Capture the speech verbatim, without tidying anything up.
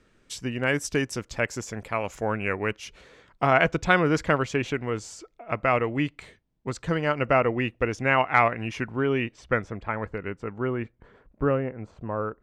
to the United States of Texas and California, which uh, at the time of this conversation was about a week, was coming out in about a week, but is now out, and you should really spend some time with it. It's a really brilliant and smart